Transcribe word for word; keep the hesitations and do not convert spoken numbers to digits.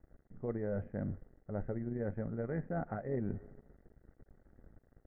misericordia de Hashem, a la sabiduría de Hashem, le reza a él.